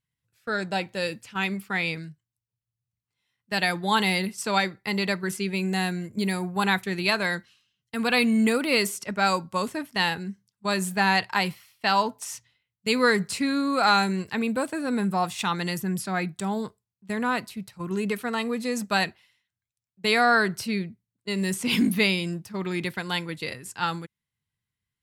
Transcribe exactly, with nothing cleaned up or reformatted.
for like the time frame that I wanted. So I ended up receiving them, you know, one after the other. And what I noticed about both of them was that I felt they were too, um, I mean, both of them involve shamanism. So I don't, they're not two totally different languages, but they are two in the same vein, totally different languages. Um,